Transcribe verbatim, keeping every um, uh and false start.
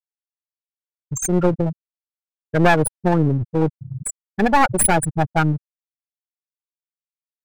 a single bed, the lowest coin in the fortunes, and about the size of her thumb.